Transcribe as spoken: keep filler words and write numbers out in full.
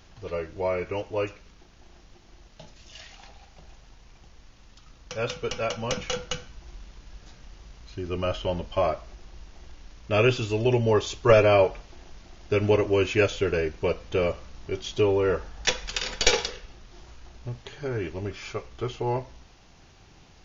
that I why I don't like Espet that much. See the mess on the pot. Now this is a little more spread out than what it was yesterday, but uh, it's still there. Okay, let me shut this off.